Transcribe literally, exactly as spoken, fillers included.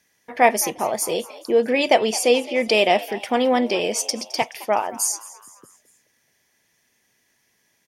privacy policy, you agree that we save your data for twenty-one days to detect frauds.